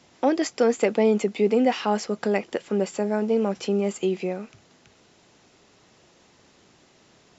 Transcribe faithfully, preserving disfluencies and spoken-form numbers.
All the stones that went into building the house were collected from the surrounding mountainous area.